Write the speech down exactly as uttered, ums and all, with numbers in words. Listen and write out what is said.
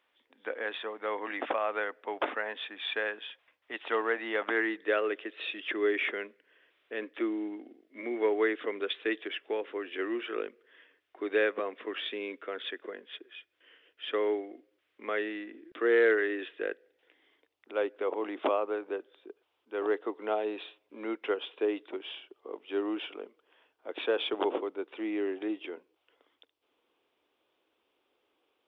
as the Holy Father, Pope Francis, says, it's already a very delicate situation, and to move away from the status quo for Jerusalem could have unforeseen consequences. So my prayer is that, like the Holy Father, that the recognized neutral status of Jerusalem, accessible for the three religions,